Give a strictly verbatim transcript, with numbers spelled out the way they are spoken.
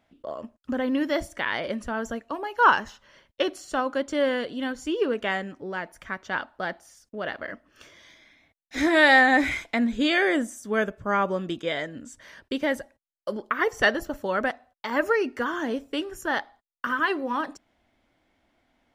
But I knew this guy, and so I was like, oh my gosh, it's so good to, you know, see you again. Let's catch up. Let's whatever. And here is where the problem begins, because I've said this before, but every guy thinks that I want